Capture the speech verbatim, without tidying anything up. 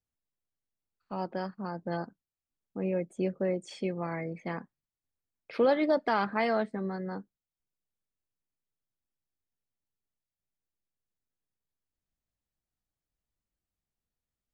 好的，好的，我有机会去玩儿一下。除了这个岛还有什么呢？